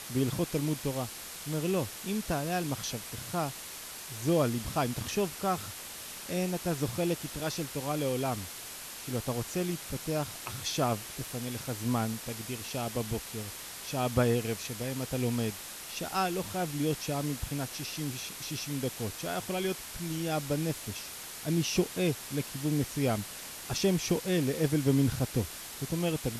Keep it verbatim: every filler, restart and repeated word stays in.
בהלכות תלמוד תורה. אומר לא, אם תעלה על מחשבתך זו על לבך, אם תחשוב כך, אין אתה זוכה לכתרה של תורה לעולם. כאילו אתה רוצה להתפתח עכשיו, תפנה לך זמן, תגדיר שעה בבוקר, שעה בערב שבהם אתה לומד. שעה לא חייב להיות שעה מבחינת שישים דקות, שעה יכולה להיות פנייה בנפש. אני שואה לכיוון מסוים. השם שואה לאבל ומנחתו. זאת אומרת,